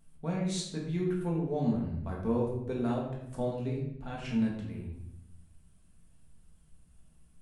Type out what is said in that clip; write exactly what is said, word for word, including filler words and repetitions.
Where is the beautiful woman by both beloved fondly, passionately?